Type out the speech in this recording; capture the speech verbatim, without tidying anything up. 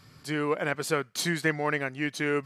do an episode Tuesday morning on YouTube.